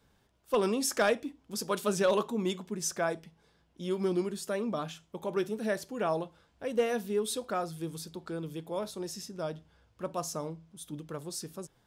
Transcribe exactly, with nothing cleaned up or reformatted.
Falando em Skype, você pode fazer aula comigo por Skype. E o meu número está aí embaixo. Eu cobro oitenta reais por aula. A ideia é ver o seu caso, ver você tocando, ver qual é a sua necessidade para passar um estudo para você fazer.